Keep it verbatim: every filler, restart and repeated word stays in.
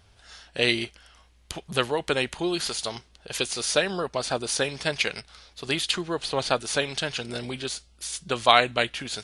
A, the rope in a pulley system, if it's the same rope, must have the same tension. So these two ropes must have the same tension. Then we just divide by two since